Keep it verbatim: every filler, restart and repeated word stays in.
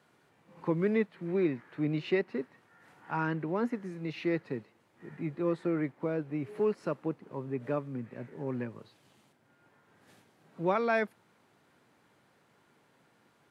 community will to initiate it, and once it is initiated, it also requires the full support of the government at all levels. Wildlife